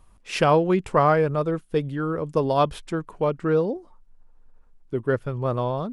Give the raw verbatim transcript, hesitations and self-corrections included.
"Shall we try another figure of the lobster quadrille?" the Gryphon went on.